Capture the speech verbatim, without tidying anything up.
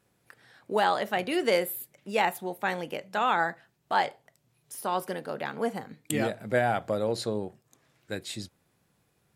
Well, if I do this, yes, we'll finally get Dar, but Saul's going to go down with him. Yeah, yeah, but, yeah, but also that she's